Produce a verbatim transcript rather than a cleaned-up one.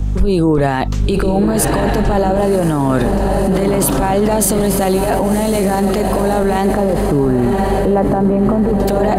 Figura, y con un escote palabra de honor. De la espalda sobresalía una elegante cola blanca de tul. La también conductora